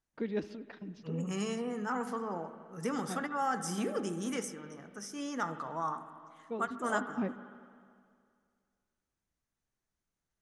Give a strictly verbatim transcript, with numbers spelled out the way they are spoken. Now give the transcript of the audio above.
クリアする感じとか。ええ、なるほど。でもそれはい。は自由でいいですよね。私なんかは、そうです割となんか、か？はい。